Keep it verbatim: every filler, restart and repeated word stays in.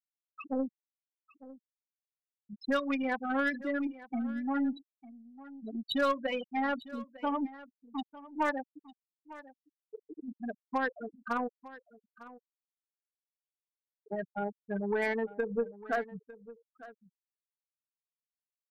until we have heard them and learned, until they have become a part of, a part of our part of our and us an awareness of this presence of this presence.